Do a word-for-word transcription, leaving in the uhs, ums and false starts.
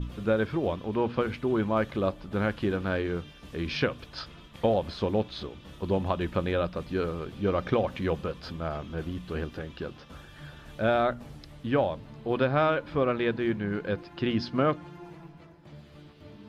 därifrån. Och då förstår ju Michael att den här killen är ju, är ju köpt av Sollozzo. Och de hade ju planerat att gö- göra klart jobbet med, med Vito helt enkelt. Uh, ja, och det här föranleder ju nu ett krismöte